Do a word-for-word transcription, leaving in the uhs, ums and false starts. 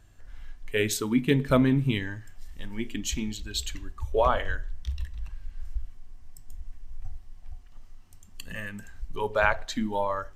Okay, so we can come in here and we can change this to require and go back to our